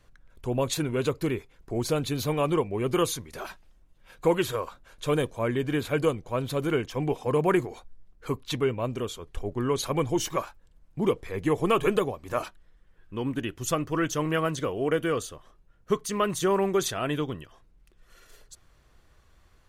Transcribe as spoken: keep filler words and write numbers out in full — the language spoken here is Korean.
도망친 왜적들이 보산 진성 안으로 모여들었습니다. 거기서 전에 관리들이 살던 관사들을 전부 헐어버리고 흙집을 만들어서 도굴로 삼은 호수가 무려 백여 호나 된다고 합니다. 놈들이 부산포를 정명한 지가 오래되어서 흙집만 지어놓은 것이 아니더군요.